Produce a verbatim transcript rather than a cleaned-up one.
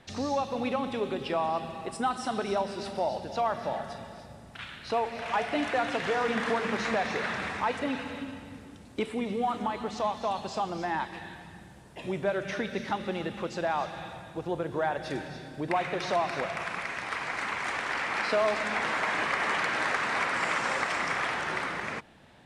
screw up and we don't do a good job, it's not somebody else's fault, it's our fault. So I think that's a very important perspective. I think if we want Microsoft Office on the Mac, we better treat the company that puts it out with a little bit of gratitude. We'd like their software. So